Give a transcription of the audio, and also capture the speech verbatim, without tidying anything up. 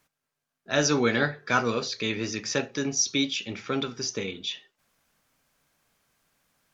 As a winner, Carlos gave his acceptance speech in front of the stage.